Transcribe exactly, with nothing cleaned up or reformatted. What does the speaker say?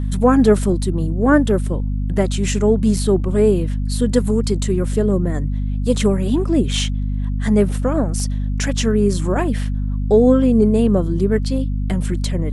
It's wonderful to me, wonderful, that you should all be so brave, so devoted to your fellow men, yet you're English. And in France, treachery is rife, all in the name of liberty and fraternity.